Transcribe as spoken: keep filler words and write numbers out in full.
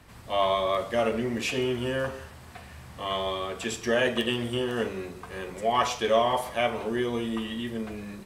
Uh, got a new machine here. Uh, just dragged it in here and, and washed it off. Haven't really even